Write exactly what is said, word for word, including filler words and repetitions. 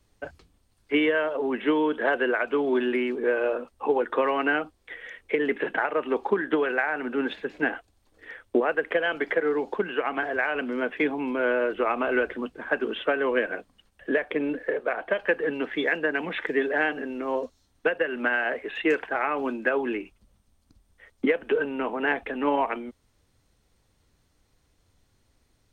هي وجود هذا العدو اللي هو الكورونا اللي بتتعرض له كل دول العالم بدون استثناء. وهذا الكلام بيكرره كل زعماء العالم بما فيهم زعماء الولايات المتحدة وإسرائيل وغيرها. لكن بعتقد أنه في عندنا مشكلة الآن، أنه بدل ما يصير تعاون دولي يبدو أنه هناك نوع